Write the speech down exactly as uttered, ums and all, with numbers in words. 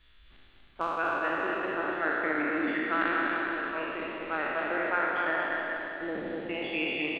Software benefits customer experience in your time, twenty-six by thirty-five percent, and then substantiation